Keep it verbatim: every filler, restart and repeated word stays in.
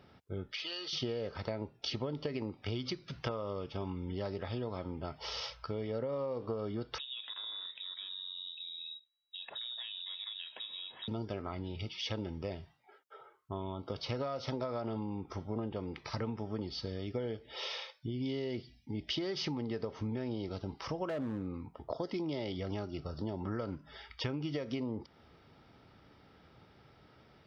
그 피엘씨의 가장 기본적인 베이직부터 좀 이야기를 하려고 합니다. 그 여러 그 유튜브 설명들 많이 해주셨는데 어, 또 제가 생각하는 부분은 좀 다른 부분이 있어요. 이걸 이게 피엘씨 문제도 분명히 이것은 프로그램 코딩의 영역이거든요. 물론 정기적인